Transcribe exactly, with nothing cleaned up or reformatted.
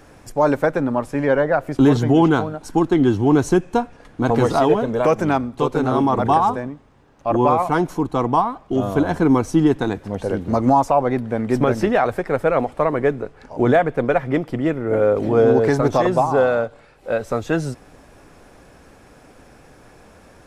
الاسبوع اللي فات ان مارسيليا راجع في سبورتنج لشبونه سبورتنج لشبونه ستة مركز اول، توتنهام توتنهام أربعة أربعة وفرانكفورت أربعة وفي آه. الآخر مارسيليا ثلاثة. مجموعة صعبة جدا جدا. مارسيليا على فكرة فرقة محترمة جدا ولعبت امبارح جيم كبير وكسبت أربعة. سانشيز